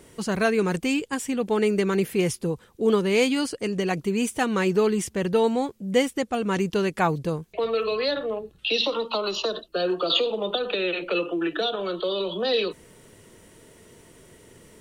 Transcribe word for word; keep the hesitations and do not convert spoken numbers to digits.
A Radio Martí así lo ponen de manifiesto. Uno de ellos, el del activista Maidolis Perdomo, desde Palmarito de Cauto. Cuando el gobierno quiso restablecer la educación como tal, que, que lo publicaron en todos los medios,